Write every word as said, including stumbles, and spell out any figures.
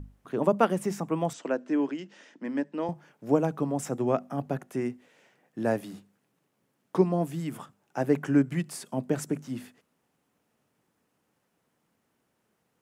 On ne va pas rester simplement sur la théorie, mais maintenant, voilà comment ça doit impacter la vie. Comment vivre avec le but en perspective.